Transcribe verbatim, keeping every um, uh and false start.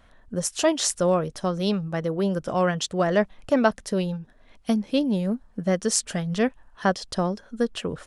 The strange story told him by the winged orange dweller came back to him, and he knew that the stranger had told the truth.